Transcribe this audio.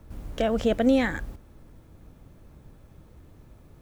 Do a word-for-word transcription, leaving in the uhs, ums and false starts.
แกโอเคปะเนี่ย